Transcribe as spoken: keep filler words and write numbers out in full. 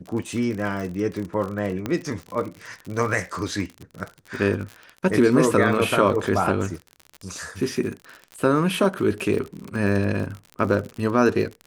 cucina e dietro i fornelli, invece poi non è così. Vero. Infatti per me è stato uno shock questa cosa. Sì, sì, è stato uno shock perché, eh, vabbè, mio padre